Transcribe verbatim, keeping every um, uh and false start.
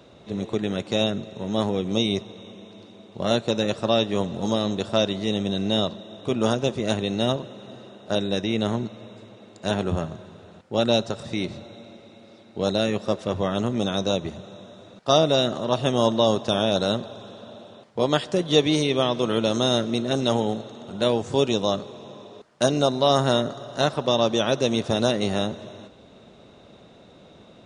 من كل مكان وما هو بميت، وهكذا إخراجهم وما هم بخارجين من النار، كل هذا في أهل النار الذين هم أهلها، ولا تخفيف ولا يخفف عنهم من عذابها. قال رحمه الله تعالى: وما احتج به بعض العلماء من أنه لو فرض أن الله أخبر بعدم فنائها